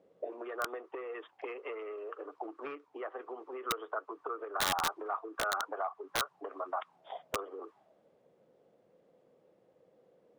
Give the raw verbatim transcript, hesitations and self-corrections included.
eh, muy llanamente es que eh, cumplir y hacer cumplir los estatutos de la de la Junta de la Junta de Hermandad. Entonces,